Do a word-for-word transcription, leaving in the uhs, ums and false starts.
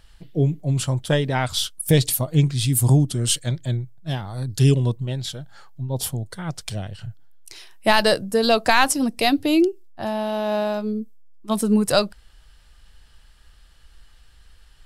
om, om zo'n tweedaags festival, inclusief routes en, en nou ja, driehonderd mensen, om dat voor elkaar te krijgen? Ja, de, de locatie van de camping, uh, want het moet ook